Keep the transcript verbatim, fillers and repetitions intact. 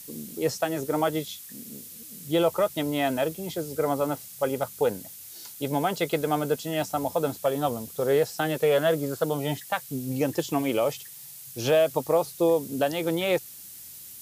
jest w stanie zgromadzić wielokrotnie mniej energii niż jest zgromadzone w paliwach płynnych. I w momencie, kiedy mamy do czynienia z samochodem spalinowym, który jest w stanie tej energii ze sobą wziąć tak gigantyczną ilość, że po prostu dla niego nie jest